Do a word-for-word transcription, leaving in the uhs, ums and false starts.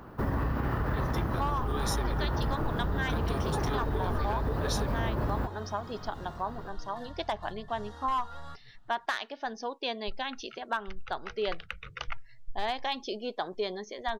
Có, người ta chỉ có một năm hai thì mình sẽ lọc là có một năm hai, có một năm sáu thì chọn là có một năm sáu, những cái tài khoản liên quan đến kho. Và tại cái phần số tiền này các anh chị sẽ bằng tổng tiền. Đấy, các anh chị ghi tổng tiền nó sẽ ra